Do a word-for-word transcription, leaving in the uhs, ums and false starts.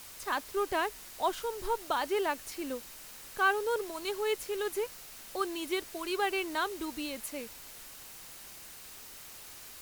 ছাত্রটার অসম্ভব বাজে লাগছিল কারণ ওর মনে হয়েছিল যে ও নিজের পরিবারের নাম ডুবিয়েছে।